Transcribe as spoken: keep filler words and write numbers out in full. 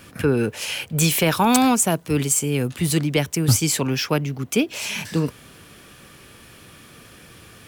peu différent, ça peut laisser plus de liberté aussi sur le choix du goûter. Donc